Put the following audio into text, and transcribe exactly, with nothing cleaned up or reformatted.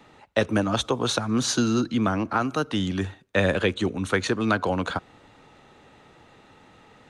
at man også står på samme side i mange andre dele af regionen, for eksempel Nagorno-Karabakh.